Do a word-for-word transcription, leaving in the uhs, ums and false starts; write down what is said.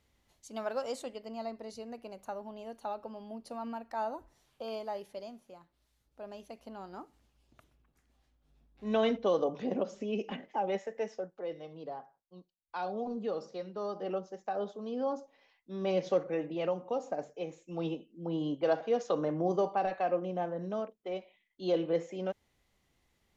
Sin embargo, eso, yo tenía la impresión de que en Estados Unidos estaba como mucho más marcada eh, la diferencia. Pero me dices que no, ¿no? No en todo, pero sí, a veces te sorprende. Mira, aún yo siendo de los Estados Unidos, me sorprendieron cosas. Es muy, muy gracioso. Me mudo para Carolina del Norte y el vecino